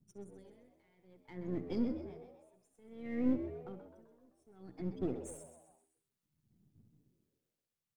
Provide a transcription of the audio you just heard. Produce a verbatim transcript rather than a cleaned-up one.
This was later added as an independent subsidiary of Hudson, Sloan and Pierce.